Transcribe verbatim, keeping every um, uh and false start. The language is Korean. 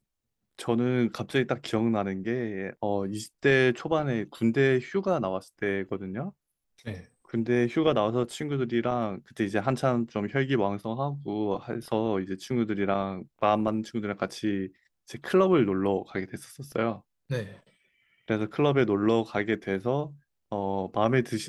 저는 갑자기 딱 기억나는 게, 어, 이십 대 초반에 군대 휴가 나왔을 때거든요. 네. 군대 휴가 나와서 친구들이랑, 그때 이제 한참 좀 혈기왕성하고 해서 이제 친구들이랑, 마음 맞는 친구들이랑 같이 이제 클럽을 놀러 가게 됐었어요. 네. 그래서 클럽에 놀러 가게 돼서, 어, 마음에 드시,